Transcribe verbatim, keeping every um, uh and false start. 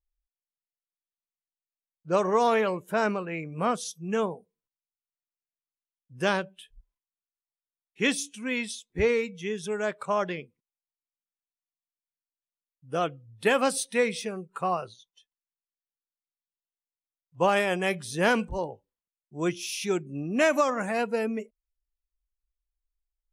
The royal family must know that history's page is recording the devastation caused by an example which should never have